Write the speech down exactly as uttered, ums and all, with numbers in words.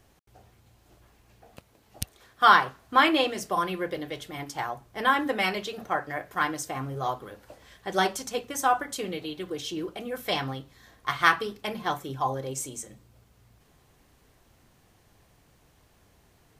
Hi, my name is Bonnie Rabinovich Mantell, and I'm the managing partner at Primus Family Law Group. I'd like to take this opportunity to wish you and your family a happy and healthy holiday season.